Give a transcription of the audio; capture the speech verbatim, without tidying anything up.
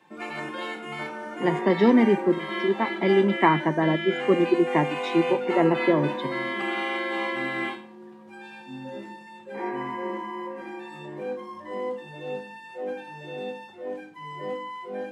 La stagione riproduttiva è limitata dalla disponibilità di cibo e dalla pioggia.